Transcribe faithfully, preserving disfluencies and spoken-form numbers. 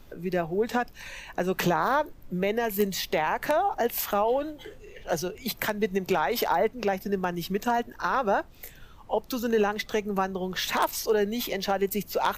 wiederholt hat. Also klar, Männer sind stärker als Frauen. Also ich kann mit einem gleich alten, gleich einem Mann nicht mithalten, aber ob du so eine Langstreckenwanderung schaffst oder nicht, entscheidet sich zu